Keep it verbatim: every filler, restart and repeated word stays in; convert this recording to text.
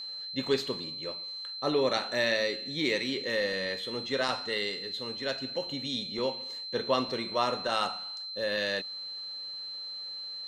di questo video. Allora, eh, ieri eh, sono, girate, sono girati pochi video per quanto riguarda eh,